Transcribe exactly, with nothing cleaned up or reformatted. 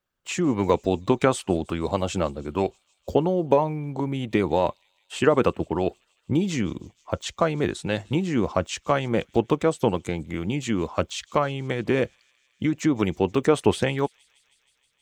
チューブがポッドキャストという話なんだけど、この番組では調べたところにじゅうはちかいめですね。にじゅうはちかいめ、ポッドキャストの研究にじゅうはちかいめで YouTube にポッドキャスト専用